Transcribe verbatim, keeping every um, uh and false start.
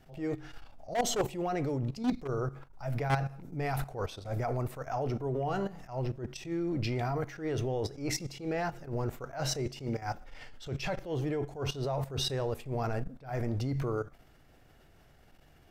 you. Also, if you want to go deeper, I've got math courses. I've got one for Algebra one, Algebra two, Geometry, as well as A C T Math, and one for S A T Math. So check those video courses out for sale if you want to dive in deeper